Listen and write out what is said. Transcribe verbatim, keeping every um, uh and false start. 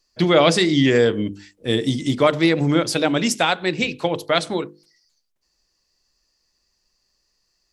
Du er også i, øh, i, i godt V M-humør, så lad mig lige starte med et helt kort spørgsmål.